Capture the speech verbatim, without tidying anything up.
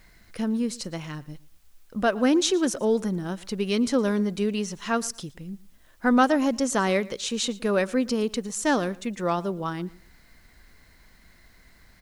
come used to the habit. But when she was old enough to begin to learn the duties of housekeeping, her mother had desired that she should go every day to the cellar to draw the wine